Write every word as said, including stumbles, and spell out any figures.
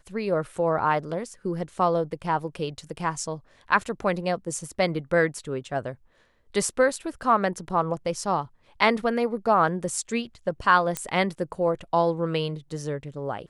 three or four idlers who had followed the cavalcade to the castle, after pointing out the suspended birds to each other, dispersed with comments upon what they saw, and when they were gone, the street, the palace, and the court all remained deserted alike.